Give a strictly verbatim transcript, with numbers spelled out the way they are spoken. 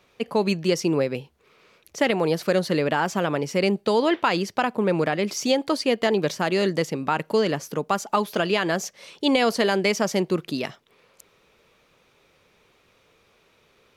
de COVID diecinueve. Ceremonias fueron celebradas al amanecer en todo el país para conmemorar el ciento siete aniversario del desembarco de las tropas australianas y neozelandesas en Turquía.